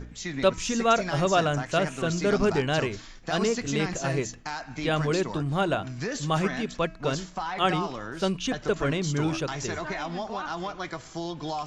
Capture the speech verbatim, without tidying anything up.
तपशीलवार अहवालांचा संदर्भ देणारे अनेक लेख आहेत, त्यामुळे तुम्हाला माहिती पटकन आणि संक्षिप्तपणे मिळू शकते.